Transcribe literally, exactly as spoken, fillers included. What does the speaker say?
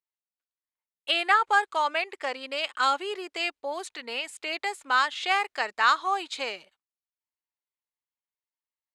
એના પર કોમેન્ટ કરીને આવી રીતે પોસ્ટને સ્ટેટસમાં શૅર કરતા હોય છે